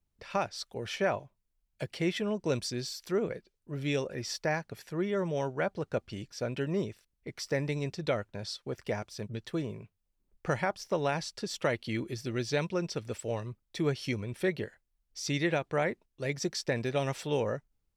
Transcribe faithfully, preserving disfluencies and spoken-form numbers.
husk or shell. Occasional glimpses through it reveal a stack of three or more replica peaks underneath, extending into darkness with gaps in between. Perhaps the last to strike you is the resemblance of the form to a human figure. Seated upright, legs extended on a floor,